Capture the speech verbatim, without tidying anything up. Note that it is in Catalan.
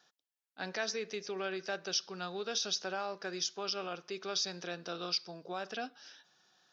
En cas de titularitat desconeguda s'estarà al que disposa l'article cent trenta-dos punt quatre.